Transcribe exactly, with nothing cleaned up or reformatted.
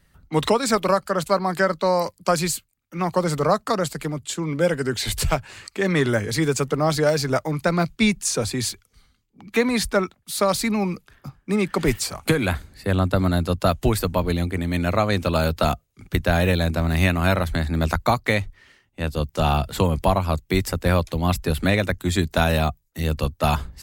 Mutta kotiseuturakkaudesta varmaan kertoo, tai siis, no kotiseuturakkaudestakin, mutta sun merkityksestä Kemille ja siitä, että sä oot asia esillä, on tämä pizza. Siis Kemistä saa sinun nimikkopizzaa. Kyllä. Siellä on tämmöinen tota, Puistopaviljonkin niminen ravintola, jota pitää edelleen tämmöinen hieno herrasmies nimeltä Kake. Ja tota, Suomen parhaat pizzat ehdottomasti, jos meikältä kysytään ja, ja tota,